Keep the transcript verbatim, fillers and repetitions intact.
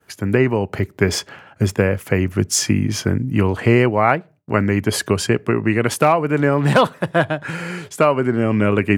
And they've all picked this as their favourite season. You'll hear why when they discuss it, but we're going to start with a nil-nil. Start with a nil-nil against